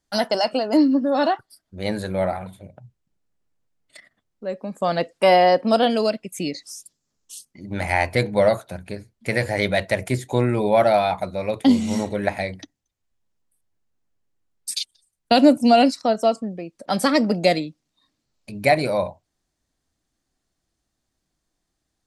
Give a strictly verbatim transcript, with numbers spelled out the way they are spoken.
لك الاكل من ورا. بينزل ورا على طول. الله يكون في عونك. آه، اتمرن لور كتير. ما هتكبر اكتر كده كده، هيبقى التركيز كله ورا عضلات ودهون وكل حاجة. خلاص ما تتمرنش خالص، اقعد في البيت، انصحك بالجري. الجري اه.